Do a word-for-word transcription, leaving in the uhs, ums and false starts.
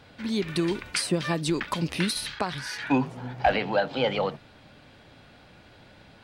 Chablis Hebdo sur Radio Campus Paris. Où avez-vous appris à dire autant ?